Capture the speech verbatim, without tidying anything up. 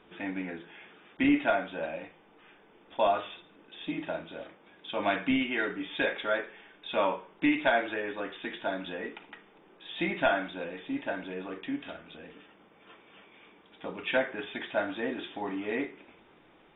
the same thing as B times A plus C times A. So my B here would be six, right? So B times A is like six times eight. C times A, C times A is like two times eight. Let's double check this. six times eight is forty-eight.